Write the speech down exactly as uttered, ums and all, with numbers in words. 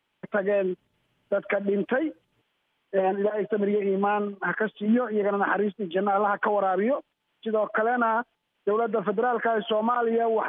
tageen dadka dhintay ilaahay samriye iimaan ha ka siiyo iyagana naxariistii janno allaha ka waraabiyo sidoo kalena dowladda federaalka ee Soomaaliya